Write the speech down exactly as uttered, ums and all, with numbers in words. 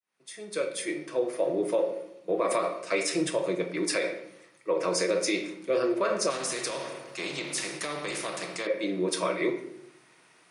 穿着全套防護服，冇辦法睇清楚佢嘅表情。路透社嘅字，楊恆均撰寫咗幾頁呈交俾法庭嘅辯護材料。